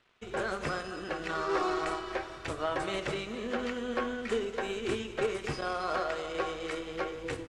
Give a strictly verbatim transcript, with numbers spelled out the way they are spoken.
तमन्ना गम जिंदगी के साए